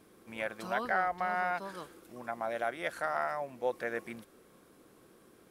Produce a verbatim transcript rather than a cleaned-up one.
Mierda, una cama, todo, todo, todo. Una madera vieja, un bote de pintura.